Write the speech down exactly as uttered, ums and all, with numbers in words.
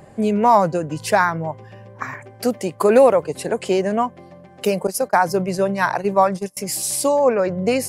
ogni modo diciamo a tutti coloro che ce lo chiedono che in questo caso bisogna rivolgersi solo ed